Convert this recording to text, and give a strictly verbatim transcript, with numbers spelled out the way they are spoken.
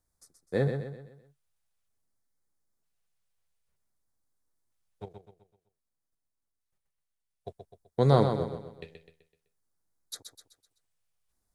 ね。コナンも、